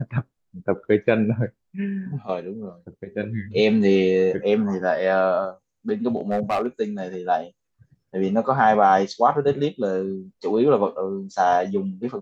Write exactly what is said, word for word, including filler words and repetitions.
tập tập cơ chân thôi. Đúng rồi, đúng rồi. Tập cơ chân. Em thì em thì lại ờ, bên cái bộ môn powerlifting này thì lại, tại vì nó có hai bài squat với deadlift là chủ yếu là vật ừ, xà dùng cái phần